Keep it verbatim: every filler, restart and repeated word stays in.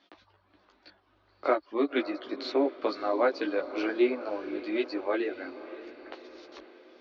Как выглядит лицо познавателя желейного медведя Валеры?